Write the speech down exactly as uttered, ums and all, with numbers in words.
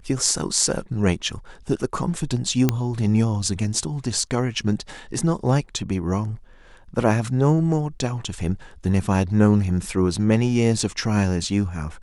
Feel so certain, Rachel, that the confidence you hold in yours against all discouragement is not like to be wrong, that I have no more doubt of him than if I had known him through as many years of trial as you have.